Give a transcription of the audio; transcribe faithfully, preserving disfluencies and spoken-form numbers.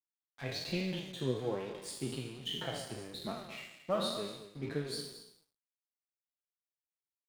I tend to avoid speaking to customers much, mostly because